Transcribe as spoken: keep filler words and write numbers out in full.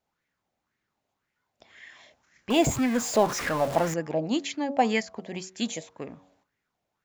песни Высоцкого про заграничную поездку туристическую.